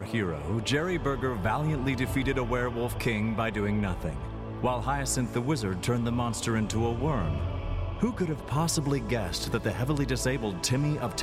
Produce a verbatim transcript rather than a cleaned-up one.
hero, Jerry Burger valiantly defeated a werewolf king by doing nothing, while Hyacinth the Wizard turned the monster into a worm. Who could have possibly guessed that the heavily disabled Timmy of